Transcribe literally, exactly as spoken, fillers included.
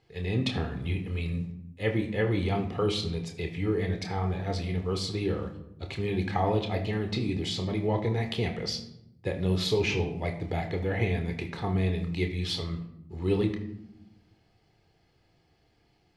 an intern. You, I mean, every every young person. It's if you're in a town that has a university or a community college, I guarantee you, there's somebody walking that campus that knows social like the back of their hand that could come in and give you some really